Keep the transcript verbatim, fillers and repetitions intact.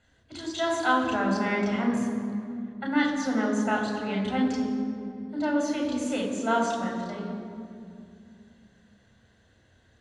It was just after I was married to Hanson, and that was when I was about three and twenty, and I was fifty-six last birthday.